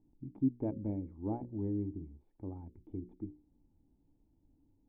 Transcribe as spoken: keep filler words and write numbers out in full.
You keep that badge right where it is, Calliope Catesby.